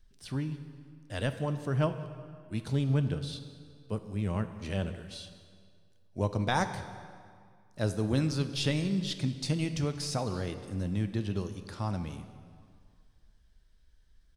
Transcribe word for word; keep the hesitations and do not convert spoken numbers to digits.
Three, at F one for Help, we clean windows, but we aren't janitors. Welcome back. As the winds of change continue to accelerate in the new digital economy,